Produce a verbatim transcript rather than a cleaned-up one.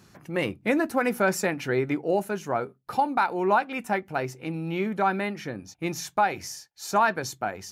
me. In the twenty-first century, the authors wrote, combat will likely take place in new dimensions, in space, cyberspace,